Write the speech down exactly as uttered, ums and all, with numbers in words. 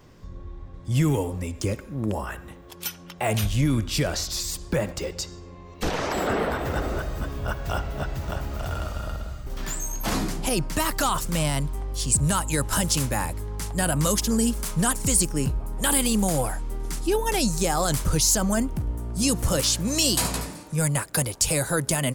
You only get one, and you just spent it. Hey, back off, man. She's not your punching bag. Not emotionally, not physically, not anymore. You want to yell and push someone? You push me. You're not gonna tear her down and